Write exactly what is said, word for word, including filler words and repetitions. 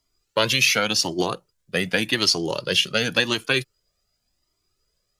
Bungie showed us a lot. They they give us a lot. They sh they they live they